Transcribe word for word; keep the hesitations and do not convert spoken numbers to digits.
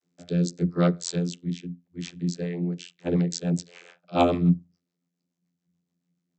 as the Grux says we should we should be saying, which kind of makes sense. Um,